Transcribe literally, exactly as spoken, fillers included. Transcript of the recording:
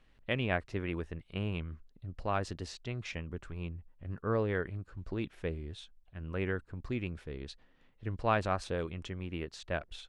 Any activity with an aim implies a distinction between an earlier incomplete phase and later completing phase. It implies also intermediate steps.